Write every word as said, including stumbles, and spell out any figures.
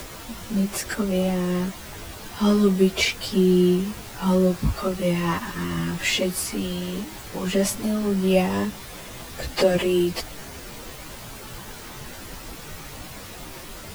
nickovia, holubičky, holubkovia a všetci úžasní ľudia, ktorí